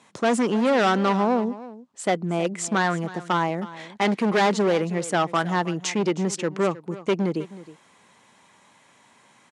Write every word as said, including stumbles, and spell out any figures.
"Pleasant year on the whole," said Meg, smiling at the fire, and congratulating herself on having treated Mister Brooke with dignity.